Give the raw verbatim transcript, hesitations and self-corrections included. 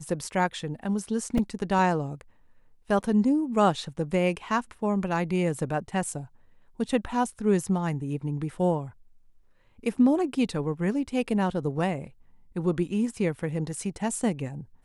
his abstraction and was listening to the dialogue, felt a new rush of the vague, half-formed ideas about Tessa, which had passed through his mind the evening before. If Mona Ghita were really taken out of the way, it would be easier for him to see Tessa again,